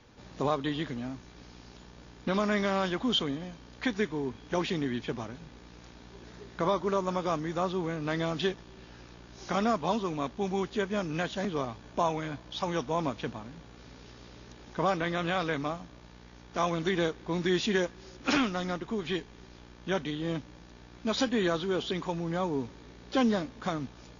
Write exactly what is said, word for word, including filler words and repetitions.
သဘာဝတည်ကြီးခင်ဗျာမြန်မာနိုင်ငံယခုဆိုရင်ခေတ်သစ်ကိုရောက်ရှိနေပြီဖြစ်ပါတယ်ကမ္ဘာကုလသမဂ္ဂမိသားစုဝင်နိုင်ငံအဖြစ်ကဏ္ဍပေါင်းစုံမှာပုံပုံကျပြန့်နှက်ဆိုင်စွာပါဝင်ဆောင်ရွက်သွားမှာဖြစ်ပါတယ်ကမ္ဘာနိုင်ငံများအလယ်မှာတာဝန်သိတဲ့ဂုဏ်သိရှိတဲ့နိုင်ငံတစ်ခုအဖြစ်ရပ်တည်ရင်း၂၁ရာစုရဲ့စိန်ခေါ်မှုများကိုကြံ့ကြံ့ခံ